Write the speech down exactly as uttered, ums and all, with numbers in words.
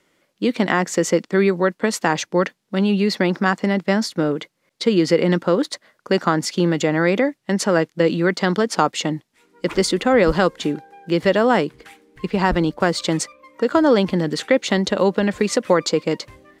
You can access it through your WordPress dashboard when you use Rank Math in advanced mode. To use it in a post, click on Schema Generator and select the Your Templates option. If this tutorial helped you, give it a like. If you have any questions, click on the link in the description to open a free support ticket.